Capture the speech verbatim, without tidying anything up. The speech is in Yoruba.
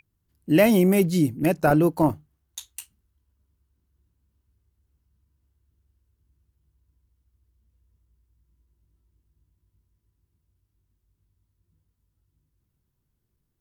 lẹ́yìn méjì mẹ́ta ló kàn.